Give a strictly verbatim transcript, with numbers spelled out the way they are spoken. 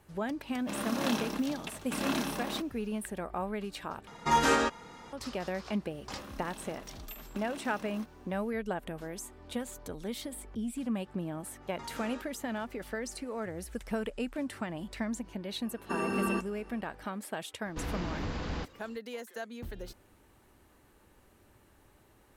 One Pan Assemble and Bake meals. They send you fresh ingredients that are already chopped. All together and bake. That's it. No chopping, no weird leftovers. Just delicious, easy-to-make meals. Get twenty percent off your first two orders with code apron twenty. Terms and conditions apply. Visit blue apron dot com slash terms for more. Come to D S W for the... Sh-